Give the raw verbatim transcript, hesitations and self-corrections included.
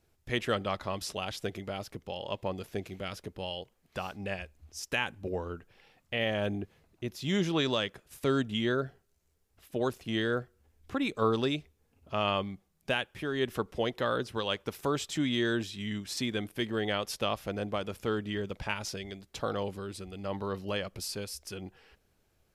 patreon.com slash thinking basketball up on the thinking basketball dot net stat board. And it's usually like third year, fourth year, pretty early. Um, that period for point guards where like the first two years you see them figuring out stuff. And then by the third year, the passing and the turnovers and the number of layup assists and